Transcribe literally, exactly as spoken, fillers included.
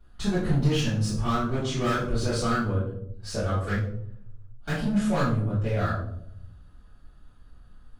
"To the conditions upon which you are to possess Arnwood," said Humphrey. "I can inform you what they are."